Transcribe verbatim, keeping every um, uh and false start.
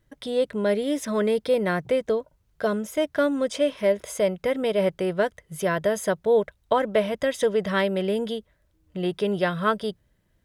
कि एक मरीज होने के नाते तो कम से कम मुझे हेल्थ सेंटर में रहते वक्त ज़्यादा सपोर्ट और बेहतर सुविधाएँ मिलेंगी, लेकिन यहाँ की